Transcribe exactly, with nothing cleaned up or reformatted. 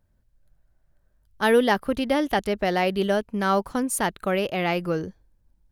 আৰু লাখুটিডাল তাতে পেলাই দিলত নাওখন চাটকৰে এৰাই গল